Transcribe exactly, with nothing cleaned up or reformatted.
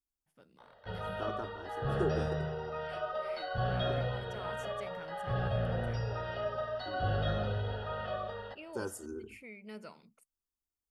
粉吗？高蛋白粉。叫他吃健康餐，因为我是去那种